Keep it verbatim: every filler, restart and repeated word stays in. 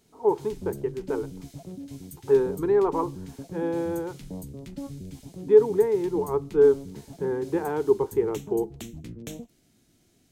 avsnittsböcker istället. Eh, men i alla fall, eh, det roliga är ju då att eh, det är då baserat på